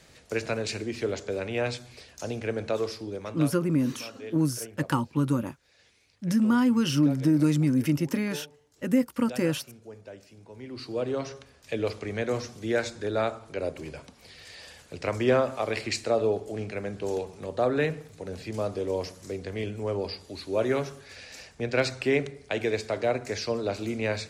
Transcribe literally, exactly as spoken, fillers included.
prestam el servicio en las pedanías han incrementado su demanda. Nos alimentos, use a calculadora. De maio a julho de dois mil e vinte e três, a D E C Proteste cincuenta y cinco mil usuarios en los primeros días de la gratuidad. El tranvía ha registrado un incremento notable, por encima de los veinte mil nuevos usuarios, mientras que hay que destacar que son las líneas